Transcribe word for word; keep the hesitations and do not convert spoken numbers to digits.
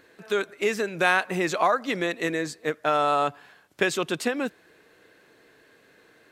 Isn't that his argument in his uh, epistle to Timothy?